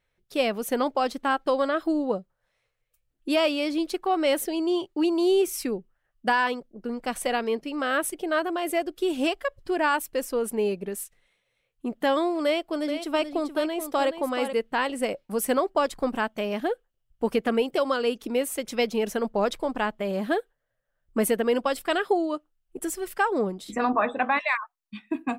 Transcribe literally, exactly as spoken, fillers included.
que é você não pode estar à toa na rua. E aí a gente começa o, in, o início da, do encarceramento em massa, que nada mais é do que recapturar as pessoas negras. Então, né, quando a gente vai quando a gente contando vai a história com mais detalhes, é você não pode comprar terra, porque também tem uma lei que mesmo se você tiver dinheiro, você não pode comprar terra, mas você também não pode ficar na rua. Então você vai ficar onde? Você não pode trabalhar.